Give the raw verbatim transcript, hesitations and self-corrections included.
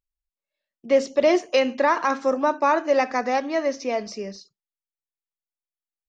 Després entrà a formar part de l'Acadèmia de Ciències.